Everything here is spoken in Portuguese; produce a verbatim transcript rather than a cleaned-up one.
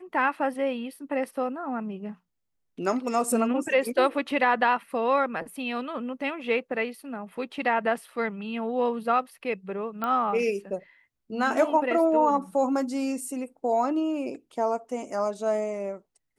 tentar fazer isso, não prestou não, amiga. Não, não, você não Não prestou, conseguiu? fui tirar da forma. Assim, eu não, não tenho jeito para isso, não. Fui tirar das forminhas, o- os ovos quebrou. Nossa, Eita. Não, eu não compro prestou. uma forma de silicone que ela tem, ela já é.